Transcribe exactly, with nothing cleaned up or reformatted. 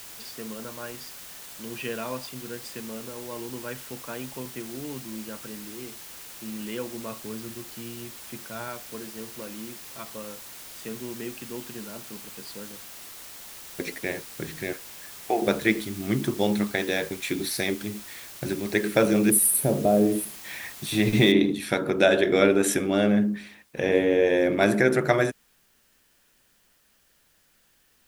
semana, mas no geral, assim, durante a semana o aluno vai focar em conteúdo, em aprender, em ler alguma coisa, do que ficar, por exemplo, ali sendo meio que doutrinado pelo professor, né? Pode crer, pode crer. Pô, Patrick, muito bom trocar ideia contigo sempre, mas eu vou ter que fazer um desses trabalhos de, de faculdade agora da semana. É, mas eu quero trocar mais